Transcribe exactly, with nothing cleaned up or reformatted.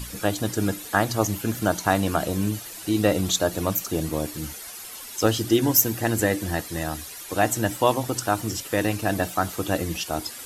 rechnete mit eintausendfünfhundert TeilnehmerInnen, die in der Innenstadt demonstrieren wollten. Solche Demos sind keine Seltenheit mehr. Bereits in der Vorwoche trafen sich Querdenker in der Frankfurter Innenstadt.